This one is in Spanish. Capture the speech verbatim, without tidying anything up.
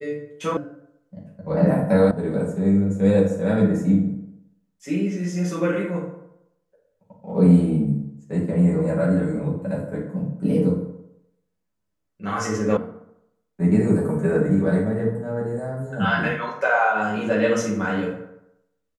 Yo, Bueno, hasta cuando pero igual se ve, se ve, se ve apetecible. sí, sí, sí, es súper rico. Hoy, sabes que a mí de comida rápida lo que me gusta harto es completo. No, sí, se toma. ¿De qué te gusta el completo a ti? Igual hay varias, una variedad bien Ah, a mí amplia. me gusta italiano sin mayo.